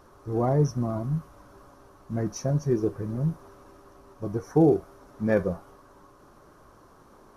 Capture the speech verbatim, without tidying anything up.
The wise man may change his opinion, but the fool never.